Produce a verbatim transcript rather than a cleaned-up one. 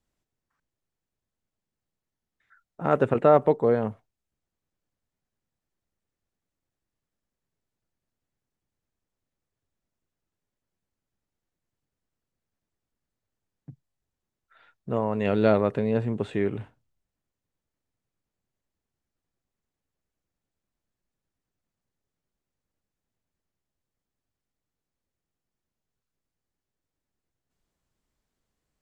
Ah, te faltaba poco ya. No, ni hablar, la tenías imposible.